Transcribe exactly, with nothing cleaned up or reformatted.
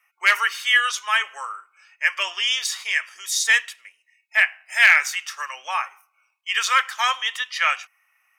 Whoever hears my word and believes him who sent me ha- has eternal life. He does not come into judgment,